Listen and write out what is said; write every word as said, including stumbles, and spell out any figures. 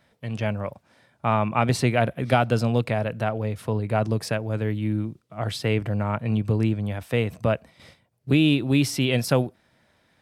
in general. Um, obviously, God, God doesn't look at it that way fully. God looks at whether you are saved or not, and you believe and you have faith. But we we see, and so